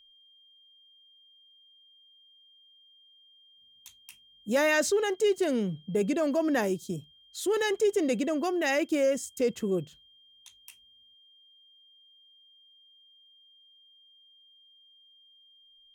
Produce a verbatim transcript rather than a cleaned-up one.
Yaya sunan titin da gidan gwamna yake? Sunan titin da gidan gwamna yake State Road.